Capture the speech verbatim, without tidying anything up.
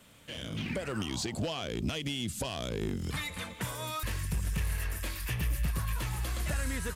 Better Music Y ninety-five.